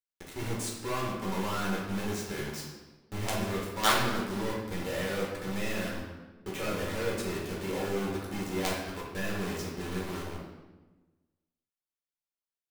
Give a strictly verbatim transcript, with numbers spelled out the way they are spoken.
who had sprung from a line of ministers who had the refinement of look and air of command which are the heritage of the old ecclesiastical families of New England.